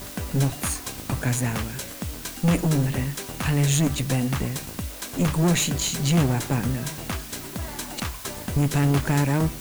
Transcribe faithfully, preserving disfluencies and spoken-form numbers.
Noc okazała. Nie umrę, ale żyć będę i głosić dzieła Pana. Nie Panu karał,